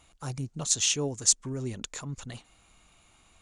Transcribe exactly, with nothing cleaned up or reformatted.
I need not assure this brilliant company.